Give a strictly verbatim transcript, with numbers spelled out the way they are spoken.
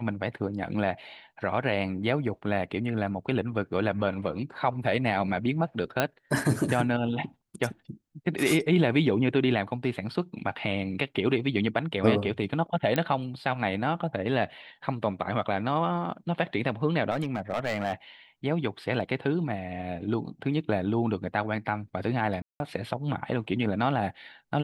mình phải thừa nhận là rõ ràng giáo dục là kiểu như là một cái lĩnh vực gọi là bền vững, không thể nào mà biến mất được hết. Cho nên là cho ý, ý là ví dụ như tôi đi làm công ty sản xuất mặt hàng các kiểu đi, ví dụ như bánh kẹo hay các kiểu, Ừ. thì nó có thể nó không, sau này nó có thể là không tồn tại, hoặc là nó nó phát triển theo một hướng nào đó, nhưng mà rõ ràng là giáo dục sẽ là cái thứ mà luôn, thứ nhất là luôn được người ta quan tâm, và thứ hai là nó sẽ sống mãi luôn, kiểu như là nó là nó